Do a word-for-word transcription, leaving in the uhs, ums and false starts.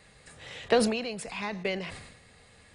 Those meetings had been